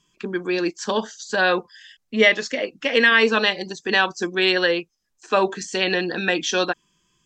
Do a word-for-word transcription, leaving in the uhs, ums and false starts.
it can be really tough. So yeah, just get, getting eyes on it and just being able to really focus in and, and make sure that